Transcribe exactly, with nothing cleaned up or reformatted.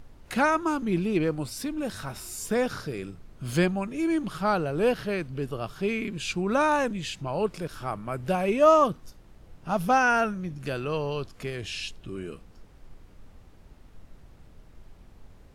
כמה מילים, הם עושים לך שכל, ומונעים ממך ללכת בדרכים שאולי נשמעות לך מדעיות, אבל מתגלות כשטויות.